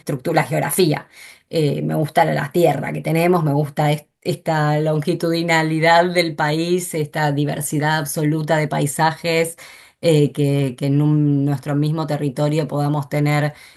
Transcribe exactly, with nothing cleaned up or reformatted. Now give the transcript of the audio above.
estructura, la geografía. Eh, me gusta la, la tierra que tenemos, me gusta est- esta longitudinalidad del país, esta diversidad absoluta de paisajes, eh, que, que en un- nuestro mismo territorio podamos tener